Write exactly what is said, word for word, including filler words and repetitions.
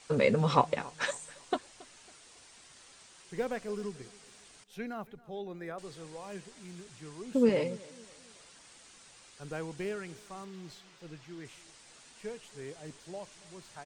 没那么好呀。To go back a little bit, soon after Paul and the others arrived in Jerusalem, 对。and they were bearing funds for the Jewish church there, a plot was hatched.